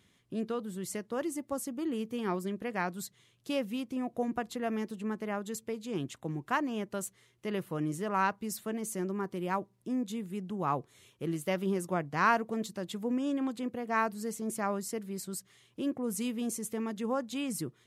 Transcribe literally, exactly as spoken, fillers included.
em todos os setores e possibilitem aos empregados que evitem o compartilhamento de material de expediente, como canetas, telefones e lápis, fornecendo material individual. Eles devem resguardar o quantitativo mínimo de empregados essencial aos serviços, inclusive em sistema de rodízio,